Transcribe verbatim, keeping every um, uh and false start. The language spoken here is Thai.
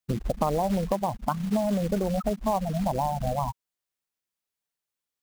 แต่ตอนแรกมึงก็บอกป่ะแม่มึงก็ดูไม่ค่อยชอบมันตั้งแต่แรกแล้วอ่ะ